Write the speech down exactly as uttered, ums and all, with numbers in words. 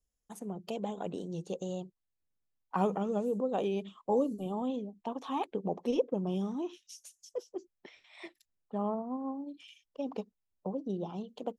xong rồi cái ba gọi điện về cho em. ờ ờ ờ bố gọi gì, ôi mẹ ơi tao thoát được một kiếp rồi mẹ ơi. Trời ơi, cái em kêu ủa gì vậy, cái ba